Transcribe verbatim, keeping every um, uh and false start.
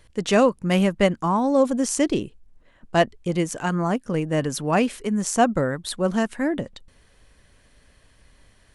The joke may have been all over the city, but it is unlikely that his wife in the suburbs will have heard it.